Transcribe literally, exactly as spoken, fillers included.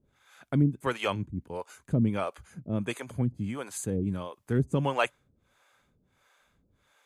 I mean, for the young people coming up, um, they can point to you and say, you know, there's someone like